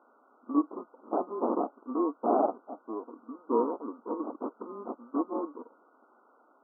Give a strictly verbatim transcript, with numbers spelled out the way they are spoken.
L'équipe Fabrice Léopard assure leader le Belge Yves Demolder.